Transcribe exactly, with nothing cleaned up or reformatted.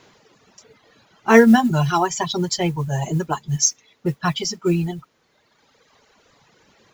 I remember how I sat on the table there in the blackness, with patches of green and